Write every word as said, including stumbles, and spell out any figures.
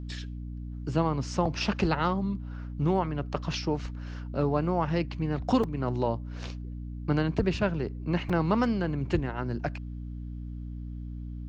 زمن الصوم بشكل عام نوع من التقشف ونوع هيك من القرب من الله. بدنا ننتبه شغلة، نحن ما بدنا نمتنع عن الأكل